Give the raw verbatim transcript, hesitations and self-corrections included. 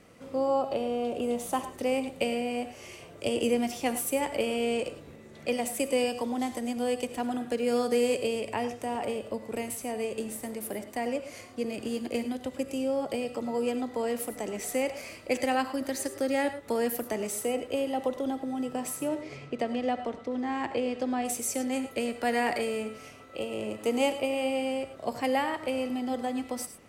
Eh, y desastres eh, eh, y de emergencia eh, en las siete comunas, entendiendo de que estamos en un periodo de eh, alta eh, ocurrencia de incendios forestales y, en, y es nuestro objetivo eh, como gobierno poder fortalecer el trabajo intersectorial, poder fortalecer eh, la oportuna comunicación y también la oportuna eh, toma de decisiones eh, para eh, eh, tener eh, ojalá el menor daño posible.